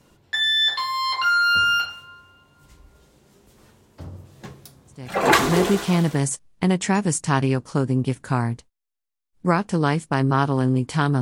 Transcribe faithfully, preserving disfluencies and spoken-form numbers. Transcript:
Medley Cannabis, and a Travis Taddeo clothing gift card. Brought to life by Model and Lee Thomas.